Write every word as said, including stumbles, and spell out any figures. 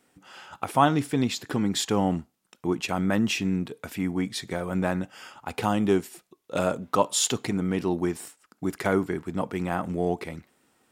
I finally finished The Coming Storm, which I mentioned a few weeks ago, and then I kind of uh, got stuck in the middle with, with COVID, with not being out and walking.